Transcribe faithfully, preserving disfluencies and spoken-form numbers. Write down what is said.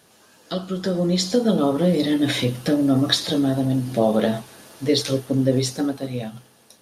El protagonista de l'obra era en efecte un home extremadament pobre, des del punt de vista material.